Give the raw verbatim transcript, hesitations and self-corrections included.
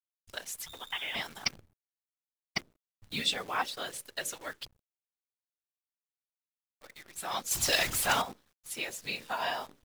list. And them. Use your watch list as a working for your results to Excel C S V file